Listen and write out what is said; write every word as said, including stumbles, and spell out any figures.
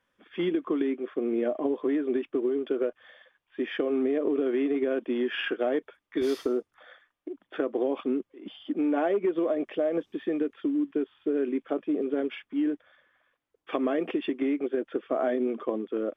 viele Kollegen von mir, auch wesentlich berühmtere, sich schon mehr oder weniger die Schreibgriffe zerbrochen. Ich neige so ein kleines bisschen dazu, dass äh, Lipatti in seinem Spiel vermeintliche Gegensätze vereinen konnte.